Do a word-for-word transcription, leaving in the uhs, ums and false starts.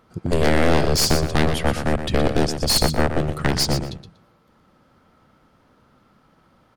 The area is sometimes referred to as the Suburban Crescent.